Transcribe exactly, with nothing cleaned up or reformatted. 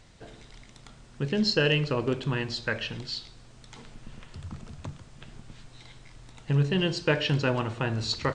Within settings, I'll go to my inspections. And within inspections, I want to find the structure